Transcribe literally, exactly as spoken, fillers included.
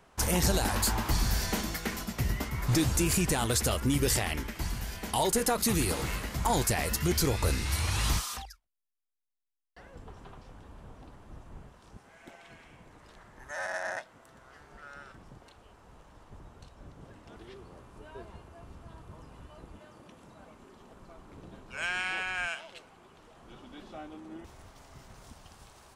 En geluid. De digitale stad Nieuwegein. Altijd actueel. Altijd betrokken. Dus dit zijn er nu.